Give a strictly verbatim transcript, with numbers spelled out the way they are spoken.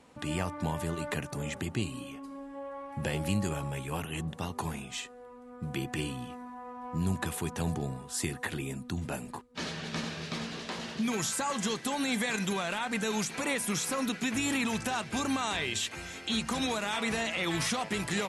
B Automóvel e Cartões B P I. Bem-vindo à maior rede de balcões. B P I. Nunca foi tão bom ser cliente de um banco. Nos saldos de outono e inverno do Arábida, os preços são de pedir e lutar por mais. E como o Arábida é o shopping que lhe